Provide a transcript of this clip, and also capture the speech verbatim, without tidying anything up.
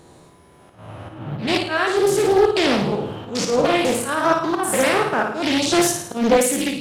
Metade do segundo tempo, o jogo estava um a zero para o Corinthians, onde esse